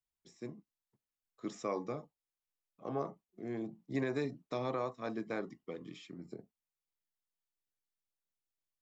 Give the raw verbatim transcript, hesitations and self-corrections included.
kırsalda. Ama e, yine de daha rahat hallederdik bence işimizi.